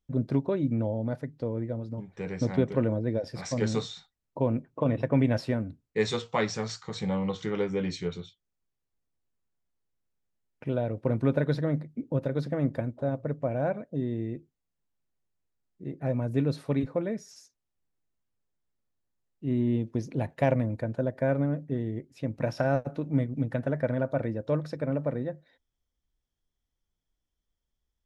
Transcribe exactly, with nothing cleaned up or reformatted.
algún truco y no me afectó, digamos, no, no tuve Interesante. problemas de gases Es que con, esos, con, con esa combinación. esos paisas cocinan unos frijoles deliciosos. Claro, por ejemplo, otra cosa que me, enc- otra cosa que me encanta preparar, eh, eh, además de los frijoles, eh, pues la carne, me encanta la carne, eh, siempre asada, to- me, me encanta la carne a la parrilla, todo lo que se carne a la parrilla,